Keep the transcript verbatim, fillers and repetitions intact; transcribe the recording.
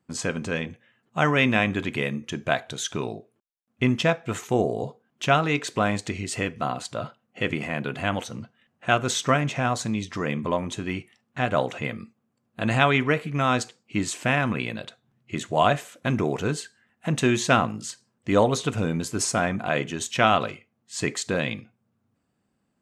seventeen, I renamed it again to Back to School. In Chapter four, Charlie explains to his headmaster, Heavy-Handed Hamilton, how the strange house in his dream belonged to the adult him, and how he recognised his family in it, his wife and daughters, and two sons, the oldest of whom is the same age as Charlie, sixteen.